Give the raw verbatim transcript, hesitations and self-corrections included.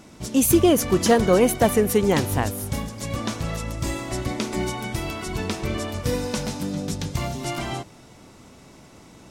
Y sigue escuchando estas enseñanzas.